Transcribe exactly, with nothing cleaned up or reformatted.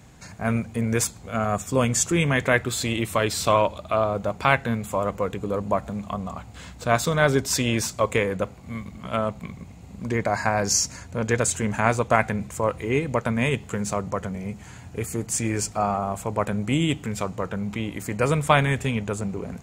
And in this uh, flowing stream, I try to see if I saw uh, the pattern for a particular button or not. So as soon as it sees, okay, the uh, data has, the data stream has a pattern for A, button A, it prints out button A. If it sees uh, for button B, it prints out button B. If it doesn't find anything, it doesn't do anything.